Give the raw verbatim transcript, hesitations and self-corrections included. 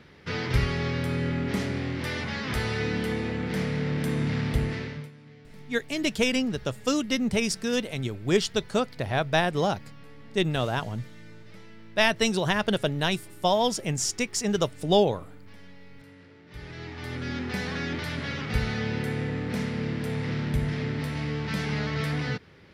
You're indicating that the food didn't taste good and you wish the cook to have bad luck. Didn't know that one. Bad things will happen if a knife falls and sticks into the floor.